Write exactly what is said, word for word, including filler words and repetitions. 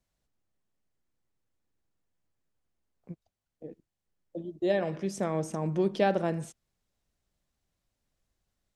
L'idéal, en plus, c'est un, c'est un beau cadre, Annecy.